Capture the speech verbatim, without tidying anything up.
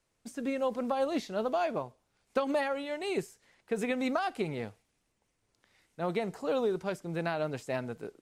It's to be an open violation of the Bible. Don't marry your niece, because they're going to be mocking you. Now again, clearly the poskim did not understand that the,